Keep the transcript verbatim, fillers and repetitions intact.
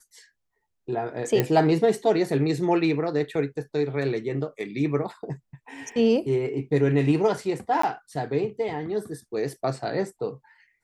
La, sí. Es la misma historia, es el mismo libro. De hecho, ahorita estoy releyendo el libro. Sí. eh, pero en el libro así está. O sea, veinte años después pasa esto.